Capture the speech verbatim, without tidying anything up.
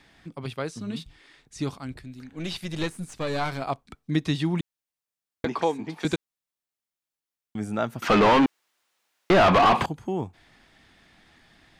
aber ich weiß es mhm. noch nicht, sie auch ankündigen. Und nicht wie die letzten zwei Jahre ab Mitte Juli nix, kommt. Nix. Wir sind einfach verloren. Ja, aber apropos.